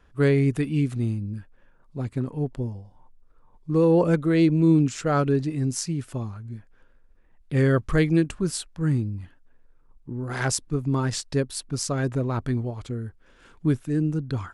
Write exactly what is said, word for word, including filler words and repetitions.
Gray the evening, like an opal, lo, a gray moon shrouded in sea fog, air pregnant with spring, rasp of my steps beside the lapping water, within the dark.